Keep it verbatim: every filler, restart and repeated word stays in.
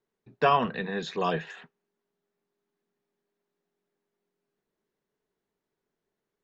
Down in his life.